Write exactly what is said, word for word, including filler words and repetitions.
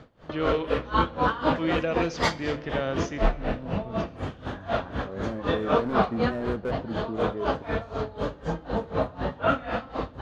Yo hubiera respondido que era así. Bueno, eh, bueno, sí, hay otra estructura que